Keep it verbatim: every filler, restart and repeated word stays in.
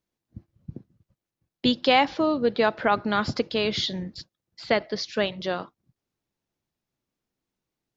"Be careful with your prognostications," said the stranger.